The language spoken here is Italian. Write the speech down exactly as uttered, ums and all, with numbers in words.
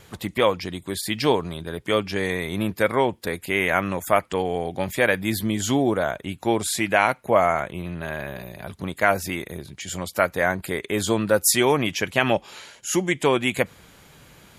di piogge di questi giorni, delle piogge ininterrotte che hanno fatto gonfiare a dismisura i corsi d'acqua, in eh, alcuni casi eh, ci sono state anche esondazioni. Cerchiamo subito di capire